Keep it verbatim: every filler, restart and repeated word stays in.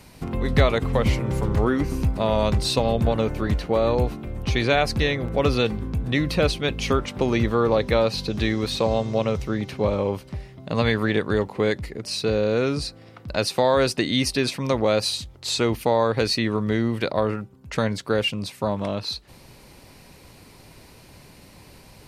We've got a question from Ruth on Psalm one oh three twelve. She's asking, what is a New Testament church believer like us to do with Psalm one oh three twelve? And let me read it real quick. It says, as far as the east is from the west, so far has he removed our transgressions from us.